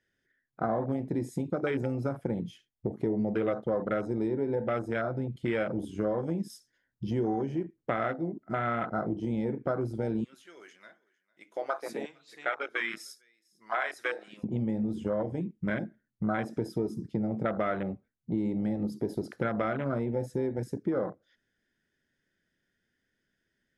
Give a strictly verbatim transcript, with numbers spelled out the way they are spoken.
Algo entre cinco a dez anos à frente, porque o modelo atual brasileiro ele é baseado em que a, os jovens de hoje pagam a, a, o dinheiro para os velhinhos de hoje, né? E como a tendência é cada vez mais velhinho e menos jovem, né? Mais pessoas que não trabalham e menos pessoas que trabalham, aí vai ser, vai ser pior.